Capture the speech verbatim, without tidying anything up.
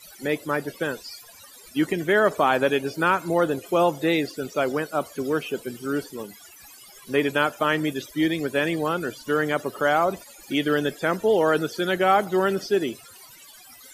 make my defense. You can verify that it is not more than twelve days since I went up to worship in Jerusalem. And they did not find me disputing with anyone or stirring up a crowd, either in the temple or in the synagogues or in the city.